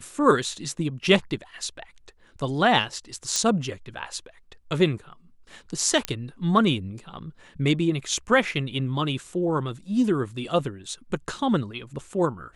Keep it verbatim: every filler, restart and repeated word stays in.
First is the objective aspect. The last is the subjective aspect of income. The second, money income, may be an expression in money form of either of the others, but commonly of the former.